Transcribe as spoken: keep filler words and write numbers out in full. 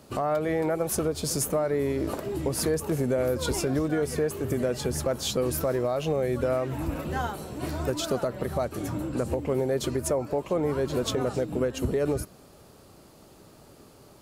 Ali nadam se da će se stvari osvijestiti, da će se ljudi osvijestiti, da će shvatiti što je u stvari važno i da, da će to tako prihvatiti. Da pokloni neće biti samo pokloni, već da će imati neku veću vrijednost.